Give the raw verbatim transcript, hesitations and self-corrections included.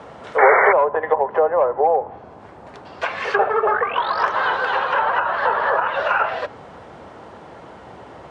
원수 나올 테니까 걱정하지 말고.